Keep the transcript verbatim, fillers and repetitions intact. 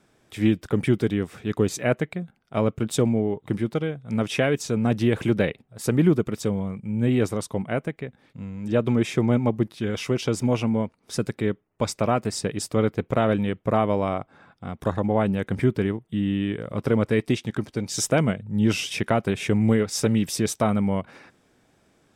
від комп'ютерів якоїсь етики, але при цьому комп'ютери навчаються на діях людей. Самі люди при цьому не є зразком етики. Я думаю, що ми, мабуть, швидше зможемо все-таки постаратися і створити правильні правила програмування комп'ютерів і отримати етичні комп'ютерні системи, ніж чекати, що ми самі всі станемо